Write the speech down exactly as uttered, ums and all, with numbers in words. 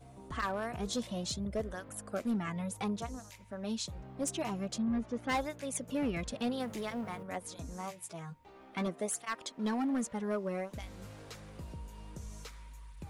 Power, education, good looks, courtly manners, and general information, Mister Egerton was decidedly superior to any of the young men resident in Lansdale, and of this fact no one was better aware than